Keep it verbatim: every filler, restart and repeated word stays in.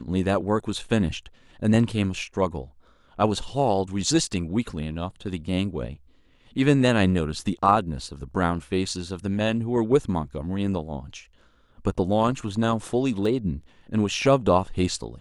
That work was finished, and then came a struggle. I was hauled, resisting weakly enough, to the gangway. Even then I noticed the oddness of the brown faces of the men who were with Montgomery in the launch. But the launch was now fully laden and was shoved off hastily.